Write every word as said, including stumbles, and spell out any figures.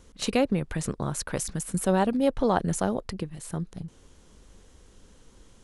She gave me a present last Christmas, and so out of mere politeness I ought to give her something.